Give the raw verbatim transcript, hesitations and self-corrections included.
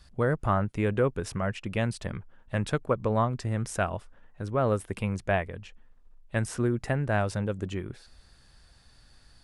Whereupon Theodopus marched against him, and took what belonged to himself, as well as the king's baggage, and slew ten thousand of the Jews.